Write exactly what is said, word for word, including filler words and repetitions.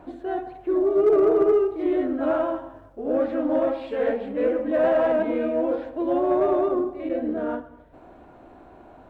Саткютина, уж моше жвербляни, уж плутина.